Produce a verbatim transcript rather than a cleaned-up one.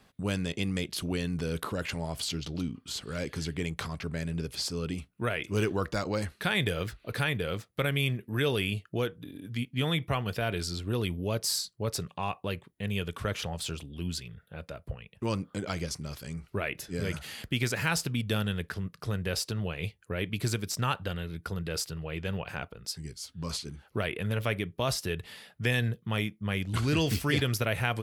when the inmates win, the correctional officers lose, right? Because they're getting contraband into the facility. Right. Would it work that way? Kind of, a kind of. But I mean, really, what the, the only problem with that is, is really what's what's an like any of the correctional officers losing at that point? Well, I guess nothing. Right. Yeah. Like, because it has to be done in a clandestine way, right? Because if it's not done in a clandestine way, then what happens? It gets busted. Right. And then if I get busted, then my my little freedoms yeah. that I have